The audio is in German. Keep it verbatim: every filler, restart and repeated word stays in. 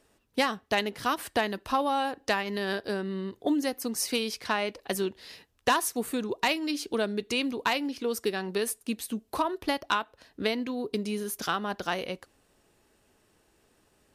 ja, deine Kraft, deine Power, deine ähm, Umsetzungsfähigkeit, also das, wofür du eigentlich oder mit dem du eigentlich losgegangen bist, gibst du komplett ab, wenn du in dieses Drama-Dreieck